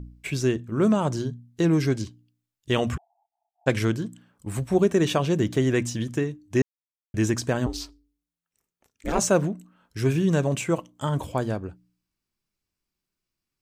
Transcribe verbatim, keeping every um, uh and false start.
diffusés le mardi et le jeudi. Et en plus, chaque jeudi, vous pourrez télécharger des cahiers d'activités, des, des expériences. Grâce à vous, je vis une aventure incroyable.